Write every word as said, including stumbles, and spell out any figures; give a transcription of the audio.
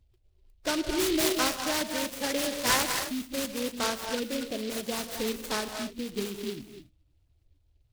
Company ने आशा जे खड़े hack कीते दे पासवर्डें कन्नै जा छेड़छाड़ कीती गई थी।